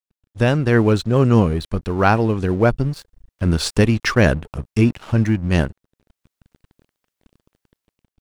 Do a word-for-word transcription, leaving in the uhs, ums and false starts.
Then there was no noise but the rattle of their weapons and the steady tread of eight hundred men.